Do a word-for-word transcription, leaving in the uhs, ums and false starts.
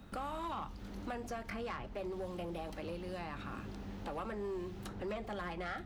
ก็มันจะขยายเป็นวงแดงๆไปเรื่อยๆอะค่ะแต่ว่ามันมันไม่อันตรายนะ